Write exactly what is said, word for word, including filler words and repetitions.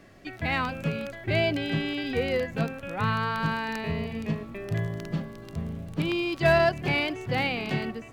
He counts each penny is a crime. He just can't stand to